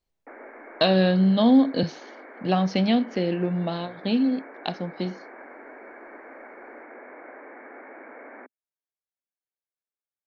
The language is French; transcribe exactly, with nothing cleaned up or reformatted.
Euh, non, euh, l'enseignante, c'est le mari à son fils.